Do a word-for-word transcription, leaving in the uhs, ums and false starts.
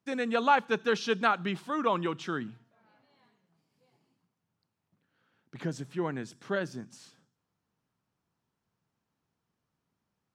in your life that there should not be fruit on your tree. Because if you're in his presence,